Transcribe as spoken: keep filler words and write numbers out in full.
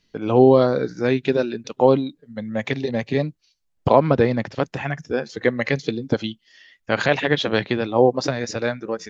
اللي هو زي كده الانتقال من مكان لمكان، تغمض عينك تفتح عينك تلاقي في كام مكان في اللي انت فيه. تخيل حاجه شبه كده، اللي هو مثلا يا سلام دلوقتي